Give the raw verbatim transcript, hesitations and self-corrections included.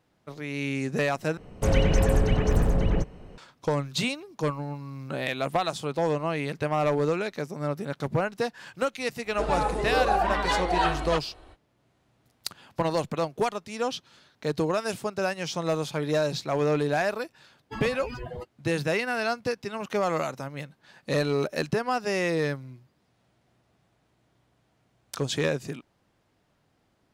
y de hacer con Jhin, con un, eh, las balas sobre todo, ¿no? Y el tema de la W, que es donde no tienes que ponerte. No quiere decir que no puedas quitar, es verdad que solo tienes dos, bueno, dos, perdón, cuatro tiros, que tu grandes fuente de daño son las dos habilidades, la W y la R, pero desde ahí en adelante tenemos que valorar también el, el tema de... ¿Cómo se iba a decirlo?